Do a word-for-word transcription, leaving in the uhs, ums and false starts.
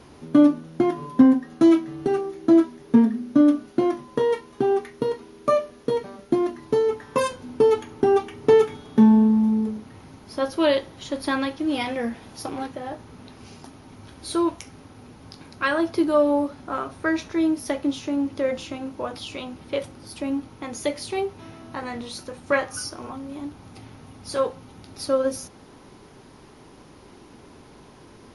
So that's what it should sound like in the end, or something like that. So I like to go uh, first string, second string, third string, fourth string, fifth string, and sixth string, and then just the frets along the end. So, so this